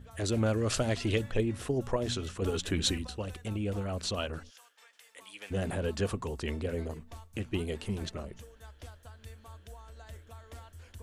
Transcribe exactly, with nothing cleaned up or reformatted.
As a matter of fact, he had paid full prices for those two seats like any other outsider, and even then had a difficulty in getting them, it being a King's night.